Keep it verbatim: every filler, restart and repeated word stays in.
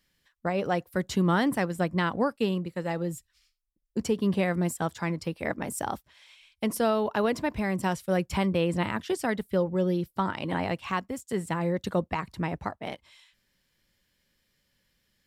right? Like for two months, I was like not working because I was taking care of myself, trying to take care of myself. And so I went to my parents' house for like ten days and I actually started to feel really fine. And I like had this desire to go back to my apartment.